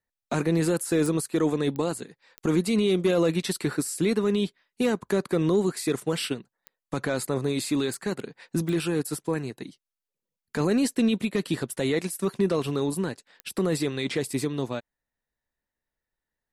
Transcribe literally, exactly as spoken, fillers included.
Организация замаскированной базы, проведение биологических исследований и обкатка новых серф-машин, пока основные силы эскадры сближаются с планетой. Колонисты ни при каких обстоятельствах не должны узнать, что наземные части земного